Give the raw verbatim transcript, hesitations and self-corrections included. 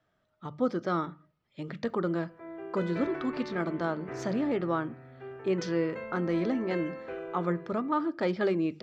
அப்போது தான், என்கிட்ட கொடுங்க, கொஞ்ச தூரம் தூக்கிட்டு நடந்தால் சரியாயிடுவான் என்று அந்த இளைஞன் அவள் புறமாக கைகளை நீட்ட